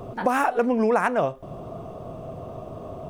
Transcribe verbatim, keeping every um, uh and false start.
บ้าแล้วมึงรู้ร้านเหรอ